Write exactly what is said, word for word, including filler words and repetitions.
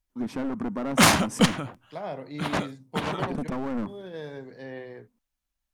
que ya lo preparás así. Claro, y por lo menos está yo bueno. De, eh,